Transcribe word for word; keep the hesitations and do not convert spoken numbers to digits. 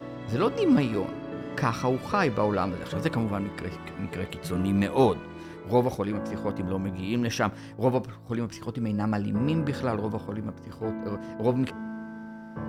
זה לא דמיון. ככה הוא חי בעולם הזה. עכשיו, זה כמובן מקרה, מקרה קיצוני מאוד. רוב החולים הפסיכוטיים לא מגיעים לשם. רוב החולים הפסיכוטיים אינם אלימים בכלל. רוב החולים הפסיכוטיים... רוב...